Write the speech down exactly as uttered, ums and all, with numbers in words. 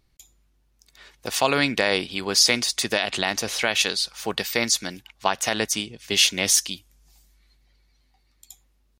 The following day he was sent to the Atlanta Thrashers for defenceman Vitaly Vishnevsky.